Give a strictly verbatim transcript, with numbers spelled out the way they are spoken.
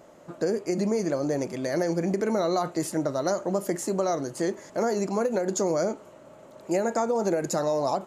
எதுவுமே இதில் வந்து எனக்கு இல்லை. ஏன்னா இவங்க ரெண்டு பேருமே நல்ல ஆர்டிஸ்ட்ன்றதால ரொம்ப ஃப்ளெக்சிபிளாக இருந்துச்சு. ஏன்னா இதுக்கு முன்னாடி நடித்தவங்க எனக்காக வந்து நடித்தாங்க. அவங்க ஆர்ட்